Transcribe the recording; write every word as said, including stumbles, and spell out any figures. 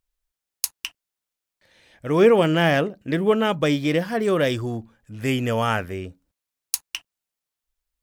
Rũũĩ rwa Nile nĩruo namba igĩrĩ harĩ ũraihu thĩinĩ wa thĩ.